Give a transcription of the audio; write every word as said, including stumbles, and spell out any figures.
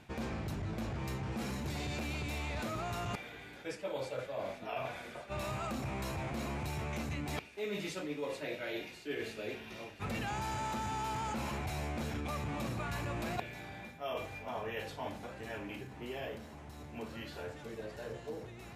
It's come on so far. Oh. Image is something you've got to take very seriously. Oh, oh yeah, Tom, fucking hell, we need a P A. What did you say? Three days day before.